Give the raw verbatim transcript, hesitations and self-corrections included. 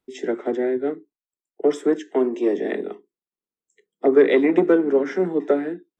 Switch रखा जाएगा और स्विच ऑन किया जाएगा। अगर एलईडी बल्ब रोशन होता है